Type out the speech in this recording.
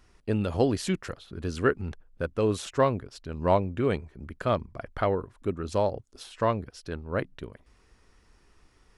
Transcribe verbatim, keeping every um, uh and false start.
In the Holy Sutras, it is written that those strongest in wrongdoing can become, by power of good resolve, the strongest in right doing.